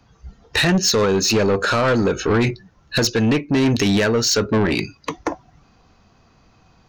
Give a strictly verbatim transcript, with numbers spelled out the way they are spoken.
Pennzoil's yellow car livery has been nicknamed the Yellow Submarine.